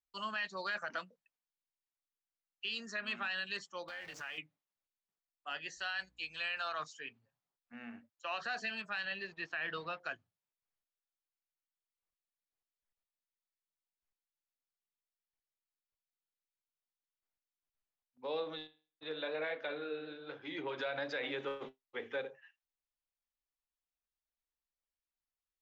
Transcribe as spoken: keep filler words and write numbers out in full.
दोनों मैच हो गए खत्म, तीन सेमीफाइनलिस्ट हो गए डिसाइड, पाकिस्तान, इंग्लैंड और ऑस्ट्रेलिया। चौथा सेमीफाइनलिस्ट डिसाइड होगा कल। बहुत मुझे लग रहा है कल ही हो जाना चाहिए तो बेहतर।